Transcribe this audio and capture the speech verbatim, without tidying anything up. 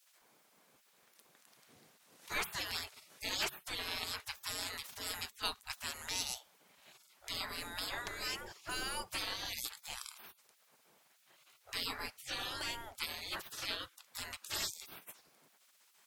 Personally, the history I have to find the family folk within me. By remembering who they used to be. By recalling their shape and the places.